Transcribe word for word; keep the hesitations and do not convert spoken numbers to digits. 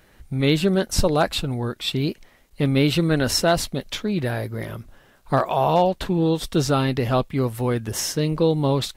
measurement selection worksheet, and measurement assessment tree diagram are all tools designed to help you avoid the single most